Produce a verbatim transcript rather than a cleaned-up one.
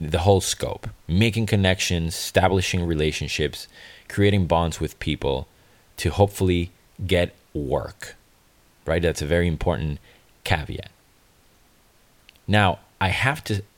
the whole scope, making connections, establishing relationships, creating bonds with people to hopefully get work, right? That's a very important caveat. Now, I have to